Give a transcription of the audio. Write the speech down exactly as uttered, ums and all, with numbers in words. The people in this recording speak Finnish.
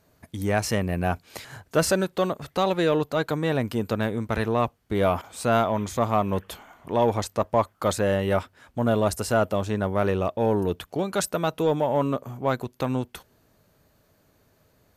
jäsenenä. Tässä nyt on talvi ollut aika mielenkiintoinen ympäri Lappia. Sää on sahannut lauhasta pakkaseen ja monenlaista säätä on siinä välillä ollut. Kuinka tämä, Tuomo, on vaikuttanut